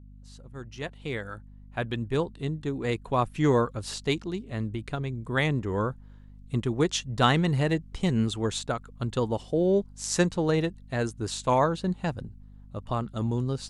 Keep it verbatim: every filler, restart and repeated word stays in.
of her jet hair had been built into a coiffure of stately and becoming grandeur, into which diamond-headed pins were stuck until the whole scintillated as the stars in heaven upon a moonless